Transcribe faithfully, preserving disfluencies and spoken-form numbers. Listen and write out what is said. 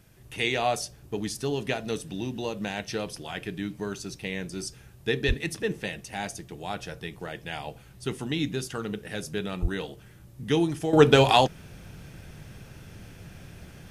chaos, but we still have gotten those blue blood matchups like a Duke versus Kansas. They've been it's been fantastic to watch, I think, right now. So for me, this tournament has been unreal. Going forward, though, I'll